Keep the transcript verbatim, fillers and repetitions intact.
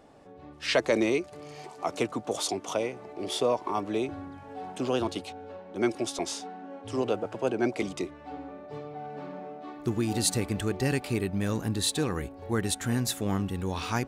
Chaque année, à quelques pourcents près, on sort un blé toujours identique, de même constance, toujours de, à peu près de même qualité. The wheat is taken to a dedicated mill and distillery where it is transformed into a high